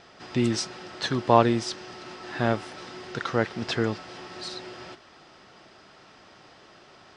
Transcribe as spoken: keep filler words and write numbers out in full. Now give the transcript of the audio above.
these two bodies have the correct materials.